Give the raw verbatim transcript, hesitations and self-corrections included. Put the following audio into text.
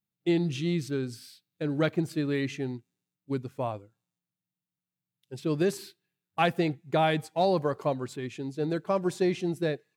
in Jesus and reconciliation with the Father. And so this, I think, guides all of our conversations, and they're conversations that